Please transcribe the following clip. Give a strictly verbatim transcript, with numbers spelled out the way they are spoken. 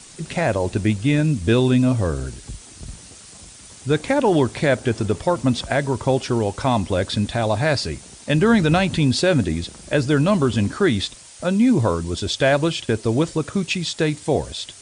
cattle to begin building a herd. The cattle were kept at the department's agricultural complex in Tallahassee, and during the nineteen seventies, as their numbers increased, a new herd was established at the Withlacoochee State Forest.